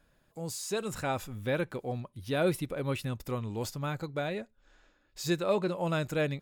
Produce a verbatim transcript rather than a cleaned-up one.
Ontzettend gaaf werken om juist die emotionele patronen los te maken ook bij je. Ze zitten ook in de online training